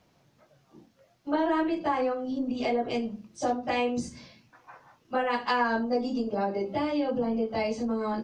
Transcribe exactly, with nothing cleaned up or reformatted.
marami tayong hindi alam, and sometimes mara um, nagiging clouded tayo, blinded tayo sa mga